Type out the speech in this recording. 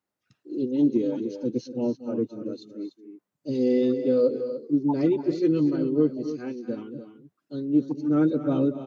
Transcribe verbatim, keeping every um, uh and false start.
in India. It's like a small cottage industry, and uh, ninety percent of my work is hand done. And if it's not about